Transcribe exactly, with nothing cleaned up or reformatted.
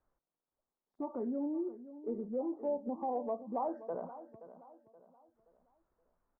Sokke jûnen is it jongfolk nochal wat bluisterich.